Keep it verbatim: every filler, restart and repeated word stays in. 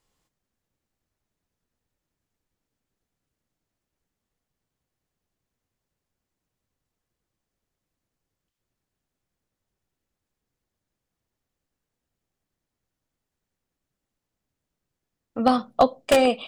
Vâng, ok.